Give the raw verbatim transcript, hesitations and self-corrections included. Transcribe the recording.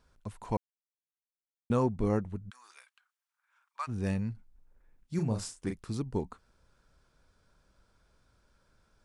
Of course, no bird would do that. But then, you must stick to the book.